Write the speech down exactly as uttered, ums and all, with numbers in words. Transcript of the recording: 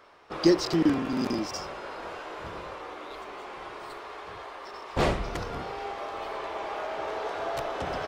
Get to your knees.